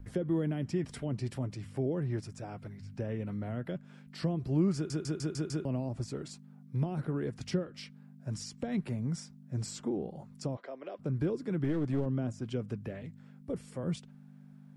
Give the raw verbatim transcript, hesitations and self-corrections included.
February nineteenth, twenty twenty-four. Here's what's happening today in America. Trump loses on officers, mockery of the church, and spankings in school. It's all coming up. Then Bill's going to be here with your message of the day. But first,